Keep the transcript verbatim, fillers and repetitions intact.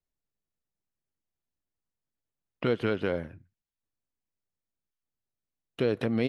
对对对对，他没